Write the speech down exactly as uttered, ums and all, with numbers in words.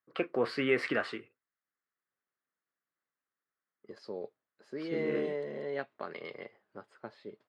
結構水泳好きだし。いや、そう。水水泳、泳やっぱね、懐かしい。